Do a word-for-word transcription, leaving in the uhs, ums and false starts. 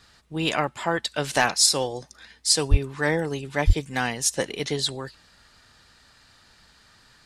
We are part of that soul, so we rarely recognize that it is working.